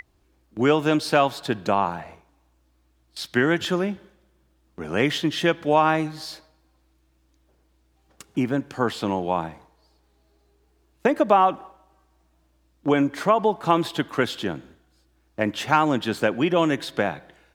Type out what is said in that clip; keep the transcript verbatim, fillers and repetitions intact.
will themselves to die, spiritually, relationship-wise, even personal-wise. Think about when trouble comes to Christians and challenges that we don't expect.